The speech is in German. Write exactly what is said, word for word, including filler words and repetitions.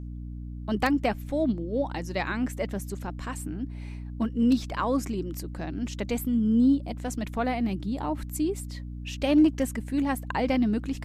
Und dank der FOMO, also der Angst, etwas zu verpassen und nicht ausleben zu können, stattdessen nie etwas mit voller Energie aufziehst, ständig das Gefühl hast, all deine Möglichkeiten